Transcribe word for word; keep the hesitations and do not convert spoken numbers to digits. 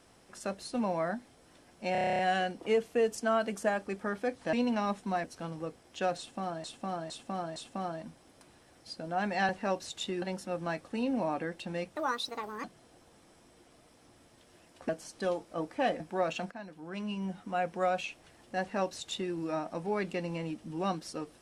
mix up some more, and if it's not exactly perfect, then cleaning off my it's going to look just fine, fine, fine, fine. So now I'm add helps to adding some of my clean water to make the wash that I want. That's still okay. Brush. I'm kind of wringing my brush. That helps to uh, avoid getting any lumps of